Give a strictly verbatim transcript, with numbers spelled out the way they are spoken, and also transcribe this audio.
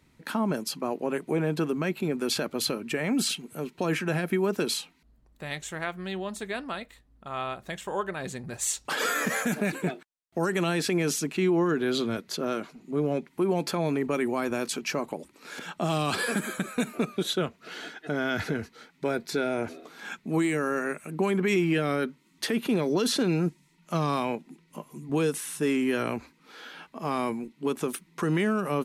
comments about what it went into the making of this episode. James, it was a pleasure to have you with us. Thanks for having me once again, Mike. Uh, thanks for organizing this. Organizing is the key word, isn't it? Uh, we won't we won't tell anybody why that's a chuckle. Uh, so, uh, but uh, we are going to be uh, taking a listen uh, with the uh, um, with the premiere of